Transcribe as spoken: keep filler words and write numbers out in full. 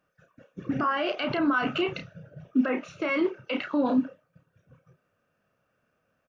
Buy at a market but sell at home.